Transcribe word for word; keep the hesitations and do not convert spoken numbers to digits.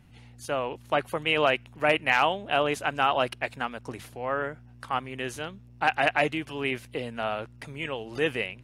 So like for me, like right now, at least I'm not like economically for communism. I, I, I do believe in uh, communal living,